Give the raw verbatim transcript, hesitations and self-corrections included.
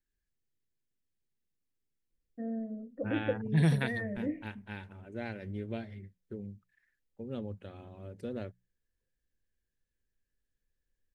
À, cũng biết À, tình thật ra. à, à, hóa ra là như vậy. Chung cũng là một trò rất là